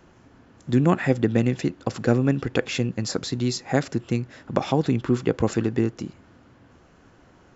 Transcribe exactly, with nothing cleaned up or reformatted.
do not have the benefit of government protection and subsidies have to think about how to improve their profitability